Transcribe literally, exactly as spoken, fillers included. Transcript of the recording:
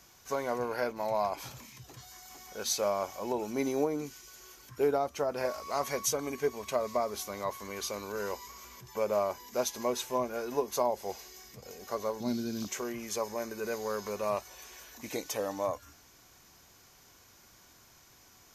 thing I've ever had in my life. It's uh, a little mini wing. Dude, I've tried to have, I've had so many people try to buy this thing off of me, it's unreal. But uh, that's the most fun. It looks awful because I've landed it in trees, I've landed it everywhere, but uh, you can't tear them up.